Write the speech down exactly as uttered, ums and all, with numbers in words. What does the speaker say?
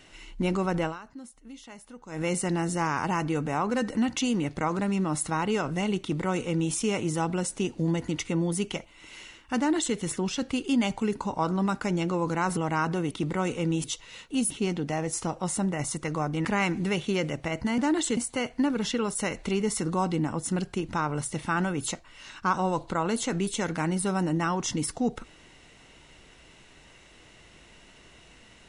Njegova delatnost višestruko je vezana za Radio Beograd, na čijim je programima ostvario veliki broj emisija iz oblasti umetničke muzike. A danas ćete slušati i nekoliko odlomaka njegovog raznorodoviki broj emisija iz hiljadu devetsto osamdesete. godine. Krajem dve hiljade petnaeste. današnje navršilo se trideset godina od smrti Pavla Stefanovića, a ovog proleća biće organizovan naučni skup